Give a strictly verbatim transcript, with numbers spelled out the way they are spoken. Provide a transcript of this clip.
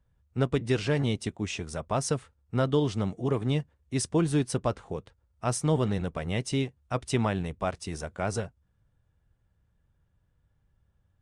На поддержание текущих запасов на должном уровне используется подход, основанный на понятии оптимальной партии заказа.